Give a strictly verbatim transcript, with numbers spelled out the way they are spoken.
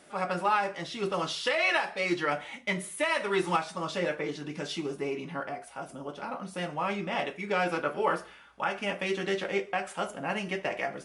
What Happens Live, and she was throwing shade at Phaedra and said the reason why she's throwing shade at Phaedra is because she was dating her ex-husband, which I don't understand. Why are you mad? If you guys are divorced, why can't Phaedra date your ex-husband? I didn't get that, Gabbers.